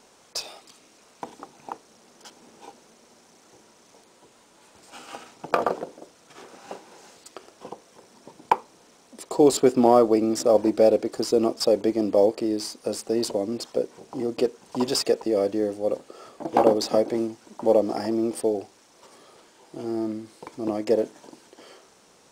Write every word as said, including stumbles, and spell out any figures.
Of course with my wings I'll be better because they're not so big and bulky as, as these ones, but you'll get you just get the idea of what, what I was hoping, what I'm aiming for um, when I get it